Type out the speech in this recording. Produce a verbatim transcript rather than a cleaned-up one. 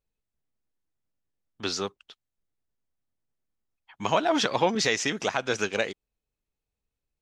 بالظبط. ما هو لا، مش هو مش هيسيبك لحد ما تغرقي.